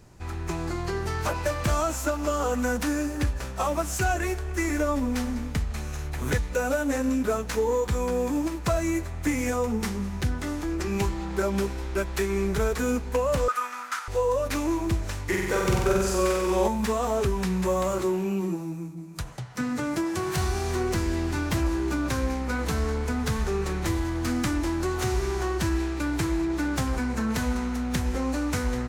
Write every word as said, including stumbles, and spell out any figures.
அட்டகாசமானது அவர் சரித்திரம், வித்தலன் என்றால் போகும் பைத்தியம். முட்ட முட்ட திங்கிறது போதும் போதும், இடரும் வாரும் வாரும்.